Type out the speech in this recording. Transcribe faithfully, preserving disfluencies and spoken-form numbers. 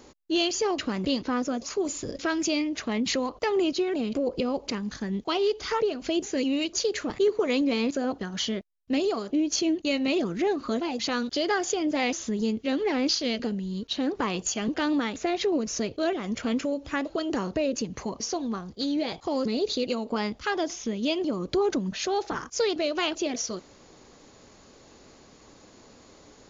因哮喘病发作猝死。坊间传说邓丽君脸部有掌痕，怀疑她并非死于气喘。医护人员则表示没有淤青，也没有任何外伤，直到现在死因仍然是个谜。陈百强刚满三十五岁，愕然传出他昏倒被紧迫送往医院后，媒体有关他的死因有多种说法，最被外界所